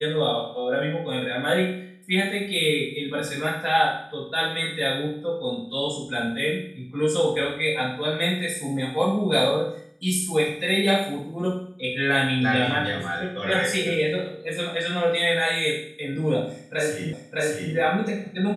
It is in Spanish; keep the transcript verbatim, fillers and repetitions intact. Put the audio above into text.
viendo ahora mismo con el Real Madrid. Fíjate que el Barcelona está totalmente a gusto con todo su plantel, incluso creo que actualmente su mejor jugador y su estrella futuro es Lamine Lamine Yamal. Yamal, Sí, correcto. eso, eso, eso no lo tiene nadie en duda. Re- Sí, re- sí. Realmente,